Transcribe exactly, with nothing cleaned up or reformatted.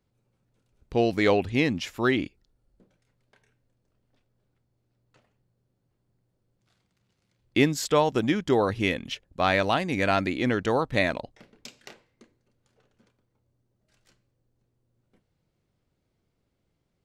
Pull the old hinge free. Install the new door hinge by aligning it on the inner door panel.